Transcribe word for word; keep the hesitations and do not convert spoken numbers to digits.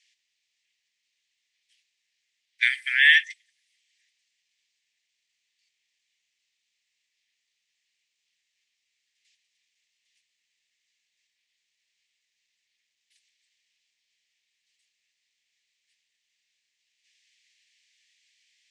عادي.